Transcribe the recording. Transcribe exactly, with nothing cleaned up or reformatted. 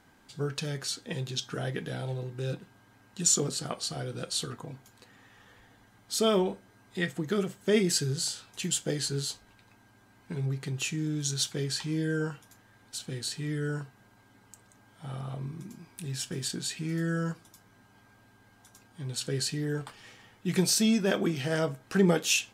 vertex and just drag it down a little bit, just so it's outside of that circle. So if we go to faces, choose faces, and we can choose this face here, this face here, um, these faces here, and this face here. You can see that we have pretty much